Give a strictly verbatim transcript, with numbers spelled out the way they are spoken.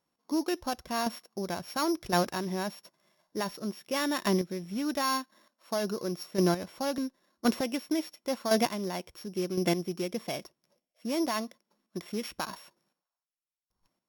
Google Podcast oder Soundcloud anhörst, lass uns gerne eine Review da, folge uns für neue Folgen und vergiss nicht, der Folge ein Like zu geben, wenn sie dir gefällt. Vielen Dank und viel Spaß!